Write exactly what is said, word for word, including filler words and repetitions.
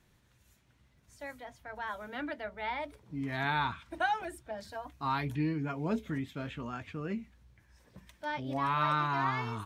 Served us for a while. Remember the red? Yeah. That was special. I do. That was pretty special, actually. But you wow. know what, you guys?